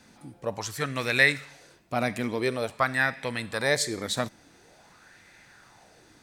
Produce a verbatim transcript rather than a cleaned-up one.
proposición no de ley para que el Gobierno de España tome interés y resarza